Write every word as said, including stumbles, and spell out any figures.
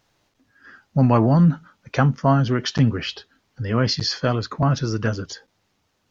One by one, the campfires were extinguished, and the oasis fell as quiet as the desert.